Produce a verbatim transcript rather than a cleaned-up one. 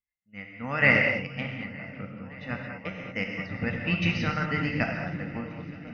Nell'ore e nella fotografia esterne le superfici sono dedicate alle posizioni